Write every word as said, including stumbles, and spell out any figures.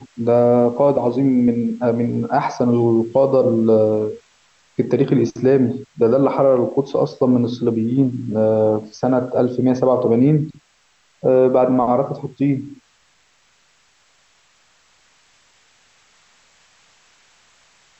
ده قائد عظيم، من من أحسن القادة ال- في التاريخ الإسلامي. ده ده اللي حرر القدس أصلا من الصليبيين آه، في سنة ألف ومية وسبعة وثمانين، آه، بعد معركة حطين.